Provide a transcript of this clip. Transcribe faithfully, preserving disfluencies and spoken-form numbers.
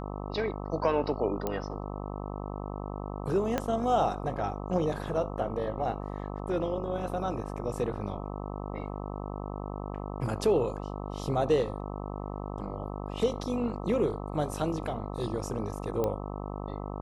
ちなみに他のところうどん屋さんうどん屋さんはなんかもう田舎だったんで、まあ普通のうどん屋さんなんですけど、セルフの、ええ、まあ超暇で、あの平均夜、まあ、さんじかん営業するんですけど、